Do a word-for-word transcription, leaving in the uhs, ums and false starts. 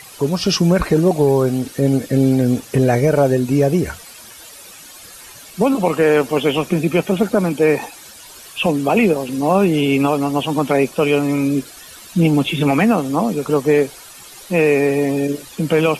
¿cómo se sumerge luego en, en, en, en la guerra del día a día? Bueno, porque pues esos principios perfectamente son válidos, ¿no? Y no, no, no son contradictorios ni, ni muchísimo menos, ¿no? Yo creo que eh, siempre los